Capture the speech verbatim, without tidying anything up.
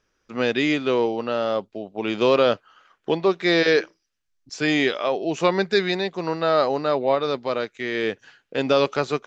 esmeril o una pu- pulidora. Punto que sí, ah, usualmente viene con una, una guarda para que en dado caso